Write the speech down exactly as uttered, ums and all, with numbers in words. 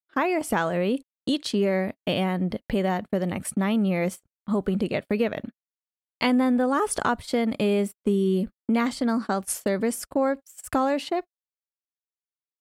higher salary each year and pay that for the next nine years, hoping to get forgiven. And then the last option is the National Health Service Corps Scholarship.